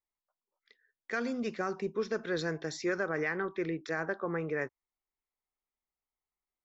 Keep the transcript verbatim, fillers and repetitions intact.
Cal indicar el tipus de presentació d'avellana utilitzada com a ingredient.